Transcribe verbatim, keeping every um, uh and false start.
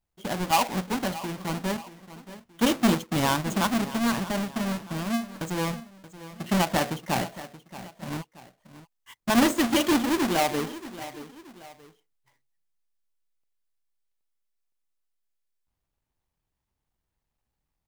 ich also rauf und runter spielen konnte, geht nicht mehr. Das machen die Finger einfach nicht mehr mit. Ne? Also die Fingerfertigkeit. Man müsste täglich üben, glaube ich.